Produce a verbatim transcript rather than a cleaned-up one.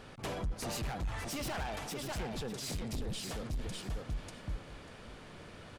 仔细看，接下来就是见证神迹的时刻。